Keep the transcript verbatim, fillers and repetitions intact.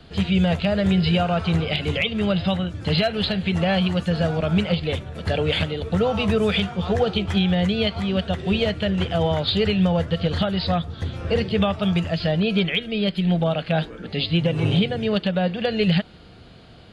فيما كان من زيارات لأهل العلم والفضل تجالسا في الله وتزاورا من أجله وترويحا للقلوب بروح الأخوة الإيمانية وتقوية لأواصر المودة الخالصة ارتباطا بالأسانيد العلمية المباركة وتجديدا للهمم وتبادلا للهم